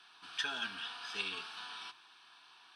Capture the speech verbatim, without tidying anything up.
turn the